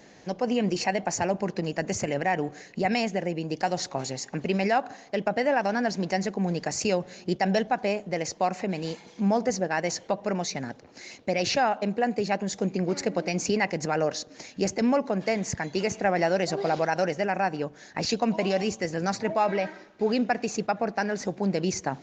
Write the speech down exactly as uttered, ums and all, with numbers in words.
No podíem deixar de passar l'oportunitat de celebrar-ho i, a més, de reivindicar dues coses. En primer lloc, el paper de la dona en els mitjans de comunicació i també el paper de l'esport femení, moltes vegades poc promocionat. Per això hem plantejat uns continguts que potenciïn aquests valors i estem molt contents que antigues treballadores o col·laboradores de la ràdio, així com periodistes del nostre poble, puguin participar portant el seu punt de vista.